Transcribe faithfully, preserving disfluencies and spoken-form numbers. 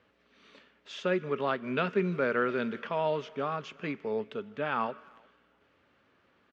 Satan would like nothing better than to cause God's people to doubt